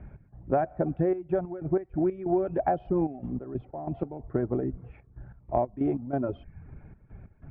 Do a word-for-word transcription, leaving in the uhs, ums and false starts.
that contagion with which we would assume the responsible privilege of being ministers